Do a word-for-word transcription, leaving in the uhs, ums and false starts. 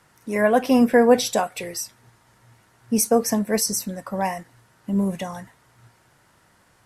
"You're looking for witch-doctors." He spoke some verses from the Koran, and moved on.